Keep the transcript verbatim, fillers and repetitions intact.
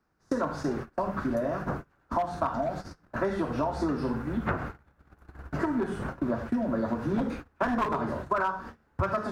C'est lancé auriculaire, transparence, résurgence et aujourd'hui, comme de sous couverture, on va y revenir, Rainbow Warriors. Voilà, présentation